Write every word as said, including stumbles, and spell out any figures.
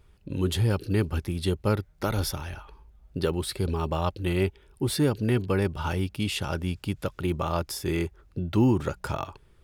مجھے اپنے بھتیجے پر ترس آیا جب اس کے ماں باپ نے اسے اپنے بڑے بھائی کی شادی کی تقریبات سے دور رکھا۔